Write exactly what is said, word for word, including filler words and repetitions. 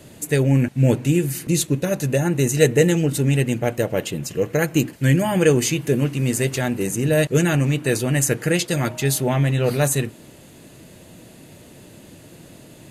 Este un motiv discutat de ani de zile de nemulțumire din partea pacienților. Practic, noi nu am reușit în ultimii zece ani de zile în anumite zone să creștem accesul oamenilor la servicii